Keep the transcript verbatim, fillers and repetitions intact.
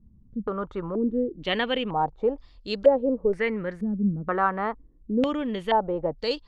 தொன்னூற்றி மூன்று ஜனவரி மார்ச்சில் இப்ராஹிம் ஹுசைன் மிர்சாவின் மகளான நூருன் நிசா பேகத்தை